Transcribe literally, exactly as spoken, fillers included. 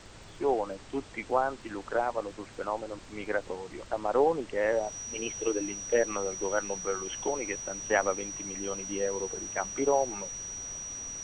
tutti quanti lucravano sul fenomeno migratorio. Maroni, che era ministro dell'interno del governo Berlusconi, che stanziava venti milioni di euro per i campi rom,